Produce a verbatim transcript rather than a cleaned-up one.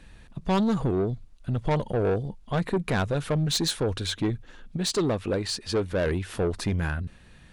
Upon the whole, and upon all, I could gather from Missus Fortescue, Mister Lovelace is a very faulty man.